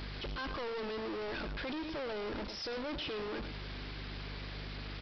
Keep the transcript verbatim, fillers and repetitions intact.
Aquawoman wore a pretty fillet of silver chainwork.